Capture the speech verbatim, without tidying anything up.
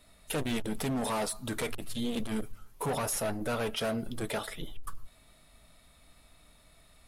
Cadet de Teimuraz de Kakheti et de Khorasan d'Aredjan de Kartli.